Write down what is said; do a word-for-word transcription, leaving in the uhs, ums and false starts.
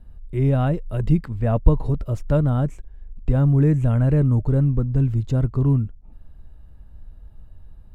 ए I अधिक व्यापक होत असतानाच त्यामुळे जाणाऱ्या नोकऱ्यांबद्दल विचार करून